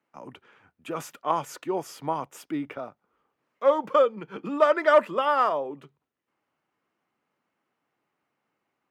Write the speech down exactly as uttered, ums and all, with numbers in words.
aloud. Just ask your smart speaker. Open! Learning out loud!